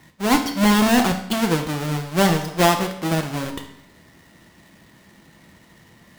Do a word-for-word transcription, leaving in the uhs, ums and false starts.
What manner of evildoer was Robert Bloodwood?